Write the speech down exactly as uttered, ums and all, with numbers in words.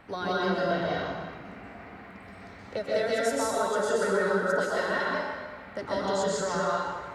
line going down. If there's a spot where it's just like that, then I'll just draw